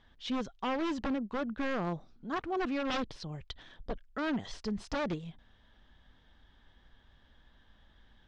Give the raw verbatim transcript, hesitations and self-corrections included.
She has always been a good girl, not one of your light sort, but earnest and steady.